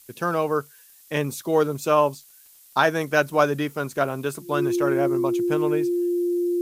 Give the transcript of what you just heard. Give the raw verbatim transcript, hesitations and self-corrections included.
the turnover and score themselves. I think that's why the defense got undisciplined. They started having a bunch of penalties.